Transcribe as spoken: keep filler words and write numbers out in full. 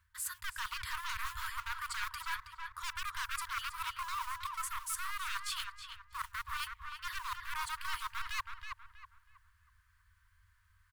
ଆସନ୍ତାକାଲି ଠାରୁ ଆରମ୍ଭ ହେବାକୁ ଯାଉଥିବା ଖବରକାଗଜ ଟେଲିଫିଲ୍ମ ଓଟିଭି ସଂସାରରେ ଅଛି। ପୂର୍ବଭଳି ଏହା ନିର୍ଭରଯୋଗ୍ୟ ହେବ କି?